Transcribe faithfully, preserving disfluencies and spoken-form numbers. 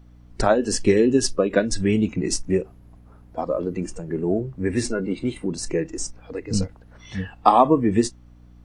Teil des Geldes bei ganz wenigen ist. Wir, da hat er allerdings dann gelogen. Wir wissen natürlich nicht, wo das Geld ist, hat er gesagt. Mhm. Aber wir wissen,